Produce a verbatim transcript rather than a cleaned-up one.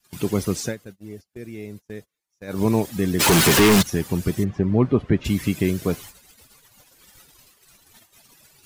tutto questo set di esperienze, servono delle competenze, competenze molto specifiche in questo